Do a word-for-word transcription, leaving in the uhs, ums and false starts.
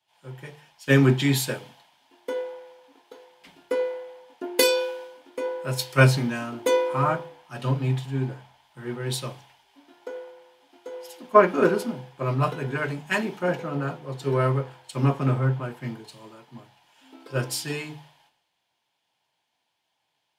Okay, same with G seven. That's pressing down hard. I don't need to do that. Very, very soft. Still quite good, isn't it? But I'm not exerting any pressure on that whatsoever, so I'm not going to hurt my fingers all that much. That's C,